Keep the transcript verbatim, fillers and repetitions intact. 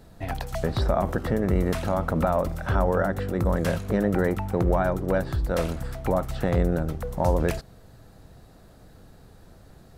It's the opportunity to talk about how we're actually going to integrate the Wild West of blockchain and all of its